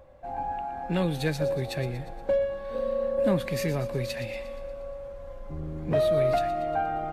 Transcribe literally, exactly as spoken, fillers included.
ना उस जैसा कोई चाहिए, ना उसके सिवा कोई चाहिए, बस वही चाहिए।